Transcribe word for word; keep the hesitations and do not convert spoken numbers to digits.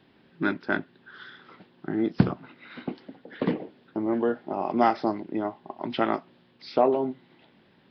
and then ten. Alright, so remember, uh, I'm not some, you know, I'm trying to sell them.